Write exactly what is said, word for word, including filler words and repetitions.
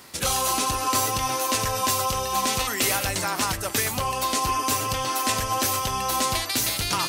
Don't realize I have to pay more. Ah,